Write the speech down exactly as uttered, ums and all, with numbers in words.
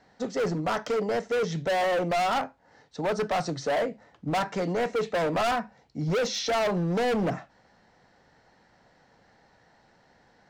pasuk says makeh nefesh behema. So what's the pasuk say? Makeh nefesh behema yeshalmena.